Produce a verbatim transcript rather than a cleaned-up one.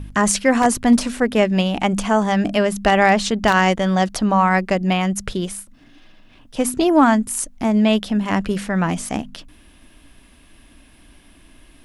Ask your husband to forgive me, and tell him it was better I should die than live to mar a good man's peace. Kiss me once, and make him happy for my sake."